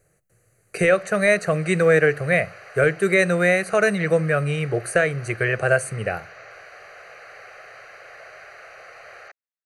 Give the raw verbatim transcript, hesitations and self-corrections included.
개혁청의 정기노회를 통해 열두 개 노회 서른일곱 명이 목사 인직을 받았습니다.